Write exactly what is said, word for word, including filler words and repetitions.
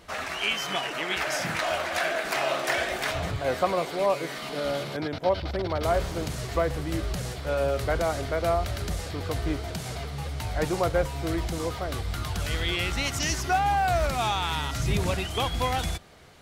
Isma, here he is. Uh, Summoners War is uh, an important thing in my life to try to be uh, better and better to compete. I do my best to reach the World Finals. Here he is, it's Isma! See what he's got for us.